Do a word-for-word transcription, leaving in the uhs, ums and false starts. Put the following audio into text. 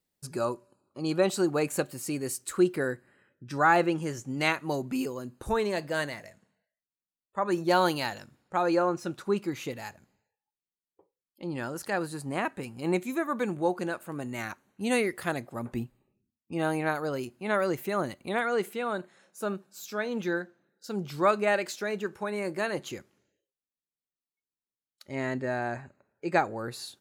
goat, and he eventually wakes up to see this tweaker driving his Natmobile and pointing a gun at him. Probably yelling at him. Probably yelling some tweaker shit at him. And, you know, this guy was just napping. And if you've ever been woken up from a nap, you know you're kind of grumpy. You know, you're not really, you're not really feeling it. You're not really feeling some stranger, some drug addict stranger pointing a gun at you. And uh, it got worse.